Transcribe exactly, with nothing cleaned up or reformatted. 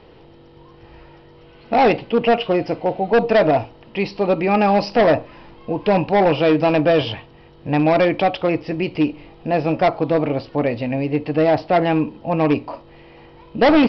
Stavite tu čačkalica koliko god treba, čisto da bi one ostale u tom položaju da ne beže. Ne moraju čačkalice biti ne znam kako dobro raspoređene, vidite da ja stavljam onoliko. Dobili